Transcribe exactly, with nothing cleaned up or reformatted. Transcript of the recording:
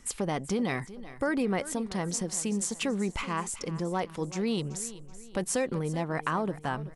As for that dinner, Birdie might sometimes have seen such a repast in delightful dreams, but certainly never out of them.